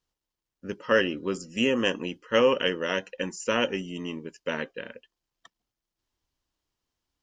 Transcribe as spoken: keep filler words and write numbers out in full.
The party was vehemently pro-Iraq and sought a union with Baghdad.